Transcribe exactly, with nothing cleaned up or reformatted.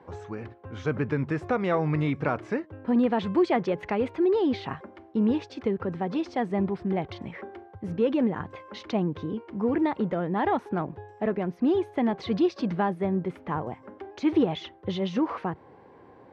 Żeby dentysta miał mniej pracy? Ponieważ buzia dziecka jest mniejsza i mieści tylko dwadzieścia zębów mlecznych. Z biegiem lat szczęki, górna i dolna rosną, robiąc miejsce na trzydzieści dwa zęby stałe. Czy wiesz, że żuchwa